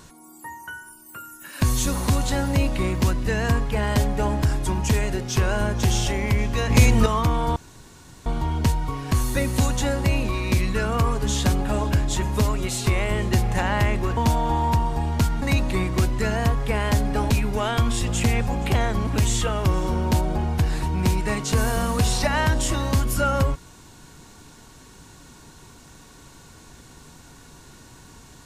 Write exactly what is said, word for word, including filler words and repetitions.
守护着你给我的感动，总觉得这只是个愚弄。背负着你遗留的伤口，是否也显得太过重？你给过的感动，遗忘时却不堪回首。你带着微笑出走。 走。